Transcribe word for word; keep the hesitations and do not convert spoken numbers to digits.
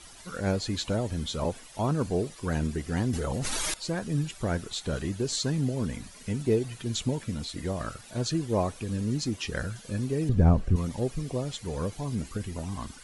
as he styled himself, Honorable Granby Granville, sat in his private study this same morning, engaged in smoking a cigar, as he rocked in an easy chair and gazed out through an open glass door upon the pretty lawn.